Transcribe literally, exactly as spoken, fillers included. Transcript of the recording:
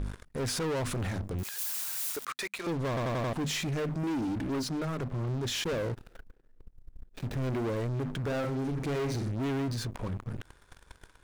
as so often happened. The particular vase which she had need was not upon the shelf. He turned away and looked about with a gaze of weary disappointment.